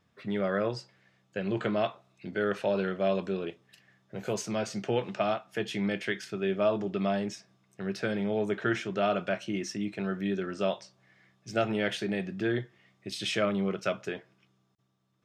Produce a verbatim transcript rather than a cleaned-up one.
U R Ls, then look them up and verify their availability. And of course the most important part, fetching metrics for the available domains and returning all of the crucial data back here so you can review the results. There's nothing you actually need to do, it's just showing you what it's up to.